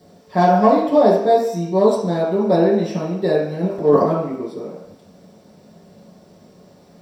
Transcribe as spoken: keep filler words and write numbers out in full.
پرهای تو از بس زیباست مردم برای نشانی در میان قرآن میگذارند.